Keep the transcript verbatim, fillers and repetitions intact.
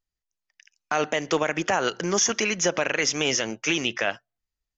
El pentobarbital no s'utilitza per res més en clínica.